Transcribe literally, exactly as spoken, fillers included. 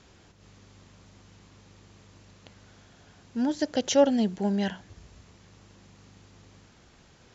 музыка черный бумер